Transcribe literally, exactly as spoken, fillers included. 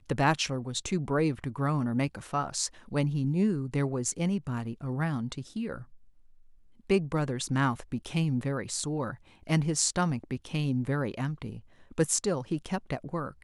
The bachelor was too brave to groan or make a fuss when he knew there was anybody around to hear. Big Brother's mouth became very sore, and his stomach became very empty, but still he kept at work,